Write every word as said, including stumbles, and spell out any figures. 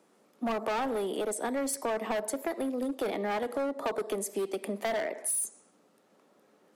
More broadly, it has underscored how differently Lincoln and radical Republicans viewed the Confederates.